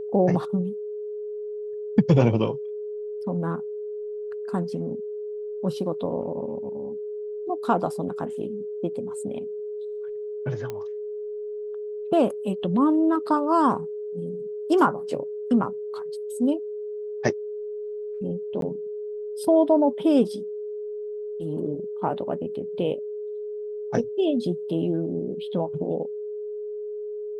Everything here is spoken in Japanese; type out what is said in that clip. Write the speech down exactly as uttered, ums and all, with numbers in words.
傲慢、はい、なるほど。そんな感じに、お仕事のカードはそんな感じで出てますね。ありがとうございます。で、えっと、真ん中が、えー、今の状、今の感じですね。はい。えっと、ソードのページっていうカードが出てて、はい、でページっていう人はこう、